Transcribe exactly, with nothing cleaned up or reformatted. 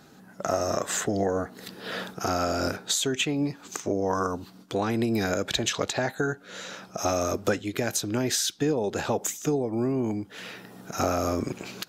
uh, for uh, searching, for blinding a potential attacker, uh, but you got some nice spill to help fill a room um,